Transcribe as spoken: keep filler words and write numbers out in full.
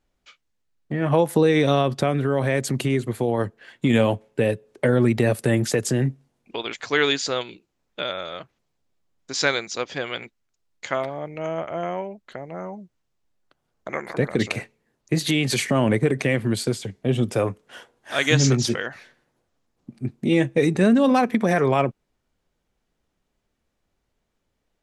Yeah, hopefully, uh, Tanjiro had some kids before, you know, that early death thing sets in. Well, there's clearly some uh descendants of him and Kanao. Kanao? I don't know how to That could pronounce her have, name. his genes are strong. They could have came from his sister. They should tell him. I guess Him and that's Z fair. yeah, I know a lot of people had a lot of